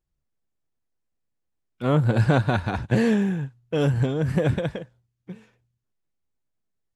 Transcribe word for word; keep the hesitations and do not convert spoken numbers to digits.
Aham. Aham.